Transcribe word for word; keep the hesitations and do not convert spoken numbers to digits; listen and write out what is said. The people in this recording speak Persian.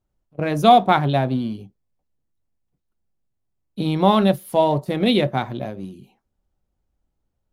رضا پهلوی، ایمان فاطمه پهلوی.